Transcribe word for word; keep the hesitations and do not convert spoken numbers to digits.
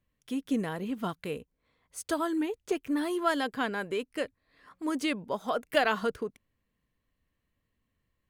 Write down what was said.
کے کنارے واقع اسٹال میں چکنائی والا کھانا دیکھ کر مجھے بہت کراہت ہوتی۔